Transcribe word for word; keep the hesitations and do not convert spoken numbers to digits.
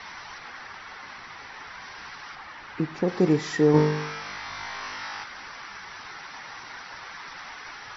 И что ты решил?